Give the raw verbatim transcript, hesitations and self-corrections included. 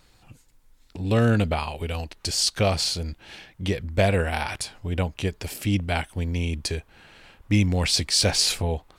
learn about, we don't discuss and get better at, we don't get the feedback we need to be more successful